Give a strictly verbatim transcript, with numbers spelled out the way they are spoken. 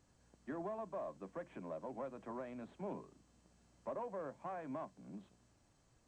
You're well above the friction level where the terrain is smooth. But over high mountains,